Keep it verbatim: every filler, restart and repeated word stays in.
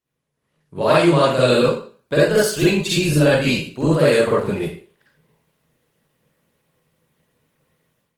వాయు మార్గాలలో పెద్ద స్ట్రింగ్ చీజ్ లాంటి పూత ఏర్పడుతుంది.